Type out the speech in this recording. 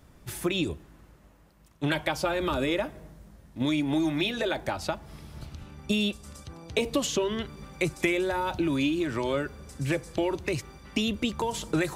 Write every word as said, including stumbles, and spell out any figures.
frío. Una casa de madera, muy, muy humilde la casa. Y estos son, Estela, Luis y Robert, reportes típicos de